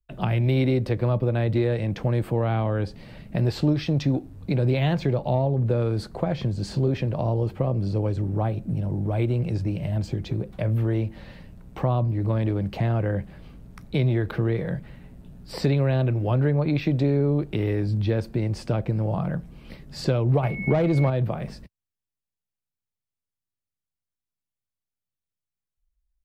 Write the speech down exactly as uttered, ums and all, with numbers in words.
I needed to come up with an idea in twenty-four hours, and the solution to, you know, the answer to all of those questions, the solution to all those problems is always write. You know, writing is the answer to every problem you're going to encounter in your career. Sitting around and wondering what you should do is just being stuck in the water. So write. Write is my advice.